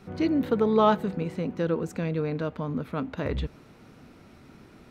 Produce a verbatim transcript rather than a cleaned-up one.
Didn't for the life of me think that it was going to end up on the front page.